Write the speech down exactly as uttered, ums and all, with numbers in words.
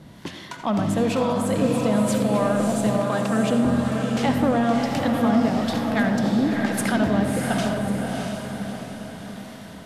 On my socials, it stands for a simplified version, F around and find out parenting. It's kind of like a